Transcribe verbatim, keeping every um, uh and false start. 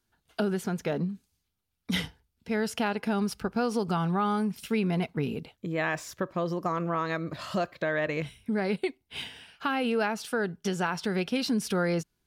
Oh, this one's good. Paris Catacombs, Proposal Gone Wrong, three-minute read. Yes, Proposal Gone Wrong. I'm hooked already. Right? Hi, you asked for disaster vacation stories.